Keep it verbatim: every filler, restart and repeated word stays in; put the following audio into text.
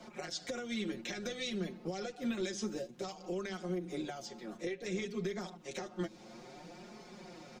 රැස්කරවීම කැඳවීම වලකින ලෙසද තා ඕනෑකමින් ඉල්ලා සිටිනවා. ඒට හේතු දෙකක්. එකක්